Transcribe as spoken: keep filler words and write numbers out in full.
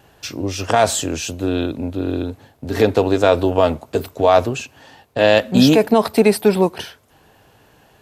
os rácios de, de, de rentabilidade do banco adequados. Uh, Mas e... que é que não retira isso dos lucros?